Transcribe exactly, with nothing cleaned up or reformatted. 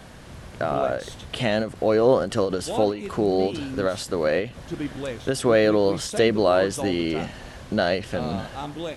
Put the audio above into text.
uh, can of oil until it is fully cooled the rest of the way. This way it'll stabilize the knife and